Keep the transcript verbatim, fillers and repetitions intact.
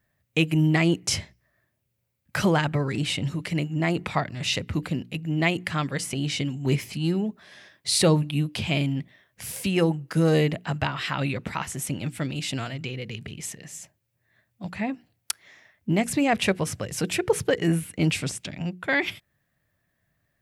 ignite collaboration, who can ignite partnership, who can ignite conversation with you so you can feel good about how you're processing information on a day-to-day basis. Okay? Next, we have triple split. So triple split is interesting, okay?